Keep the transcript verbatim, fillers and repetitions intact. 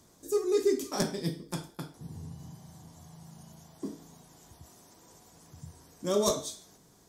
Let's have a look again. Now watch.